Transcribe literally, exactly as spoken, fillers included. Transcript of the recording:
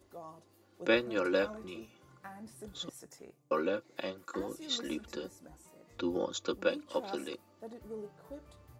Bend your left knee so your left ankle is lifted towards the back of the leg.